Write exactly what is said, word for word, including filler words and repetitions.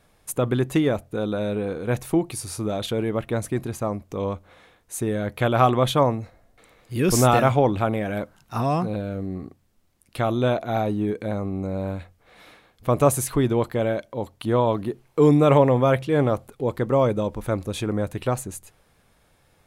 stabilitet eller rätt fokus och sådär, så har det varit ganska intressant att se Kalle Halvarsson Just på nära det. håll här nere. Ja. Um, Kalle är ju en uh, fantastisk skidåkare och jag unnar honom verkligen att åka bra idag på femton kilometer klassiskt.